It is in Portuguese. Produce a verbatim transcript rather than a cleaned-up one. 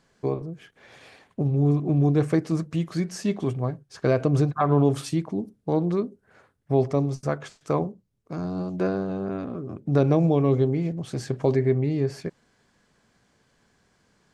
todas. O mundo, o mundo é feito de picos e de ciclos, não é? Se calhar estamos a entrar num novo ciclo onde voltamos à questão ah, da, da não monogamia, não sei se é poligamia, se é...